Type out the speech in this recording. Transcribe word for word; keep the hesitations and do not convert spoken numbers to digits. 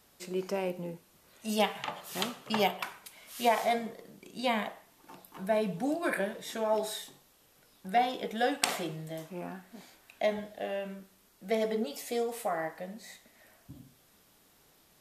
Faciliteit nu. Ja. ja, ja, ja, en ja, wij boeren zoals wij het leuk vinden. Ja. En um, we hebben niet veel varkens,